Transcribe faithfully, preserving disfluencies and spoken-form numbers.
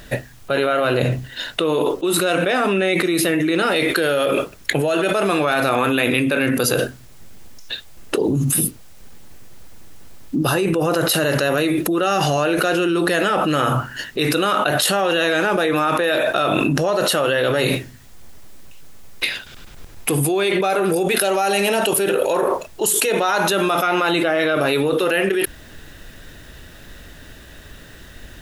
परिवार वाले। तो उस घर पे हमने एक रिसेंटली ना एक वॉलपेपर मंगवाया था ऑनलाइन इंटरनेट पर सर। तो भाई बहुत अच्छा रहता है भाई, पूरा हॉल का जो लुक है ना अपना इतना अच्छा हो जाएगा ना भाई वहां पे, अ, बहुत अच्छा हो जाएगा भाई। तो वो एक बार वो भी करवा लेंगे ना तो फिर, और उसके बाद जब मकान मालिक आएगा भाई वो तो रेंट भी